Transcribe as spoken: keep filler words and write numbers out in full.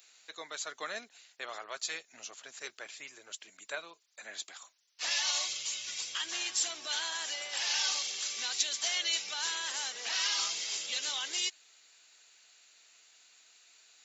De conversar con él, Eva Galvache nos ofrece el perfil de nuestro invitado en el espejo.